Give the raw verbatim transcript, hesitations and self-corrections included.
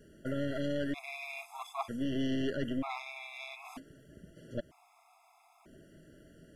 وعلى آله وصحبه أجمعين.